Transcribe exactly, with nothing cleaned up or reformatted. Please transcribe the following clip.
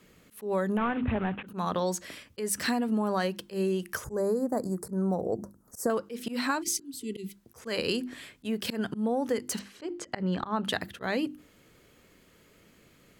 for non-parametric models is kind of more like a clay that you can mold. So if you have some sort of clay, you can mold it to fit any object, right?